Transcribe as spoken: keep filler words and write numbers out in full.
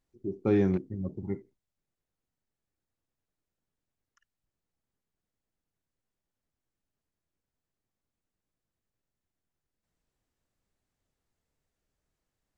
Estoy en, en lo correcto.